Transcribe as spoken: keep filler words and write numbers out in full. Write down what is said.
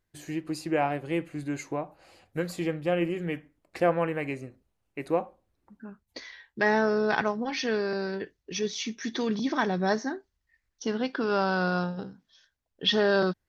Sujet possible à la rêverie, plus de choix. Même si j'aime bien les livres, mais clairement les magazines. Et toi? D'accord. Ben, euh, alors moi, je, je suis plutôt livre à la base. C'est vrai que euh, je,